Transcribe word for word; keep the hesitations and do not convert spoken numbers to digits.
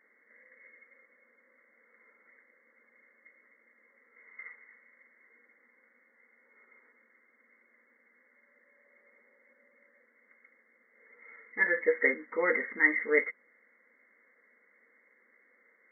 That is just a gorgeous, nice lit